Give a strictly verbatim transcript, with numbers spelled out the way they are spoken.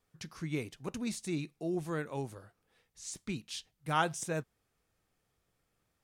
to create, what do we see over and over? Speech. God said,